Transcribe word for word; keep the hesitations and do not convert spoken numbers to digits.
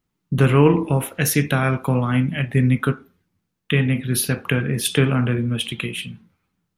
The role of acetylcholine at the nicotinic receptor is still under investigation.